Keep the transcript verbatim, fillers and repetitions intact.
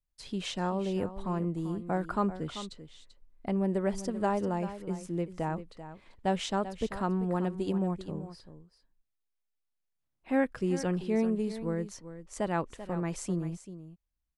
he shall lay upon thee are accomplished. And when the rest of thy life is lived out, thou shalt become one of the immortals. Heracles, on hearing these words, set out for Mycenae.